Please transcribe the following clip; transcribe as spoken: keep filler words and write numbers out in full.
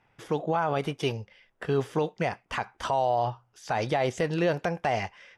ฟลุกว่าไว้จริงๆคือฟลุกเนี่ยถักทอสายใยเส้นเรื่องตั้งแต่